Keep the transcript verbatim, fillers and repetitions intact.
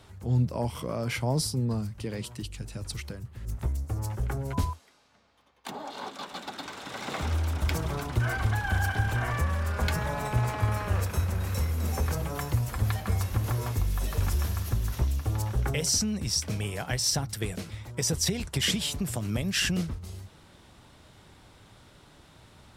und auch äh, Chancengerechtigkeit herzustellen. Essen ist mehr als satt werden. Es erzählt Geschichten von Menschen,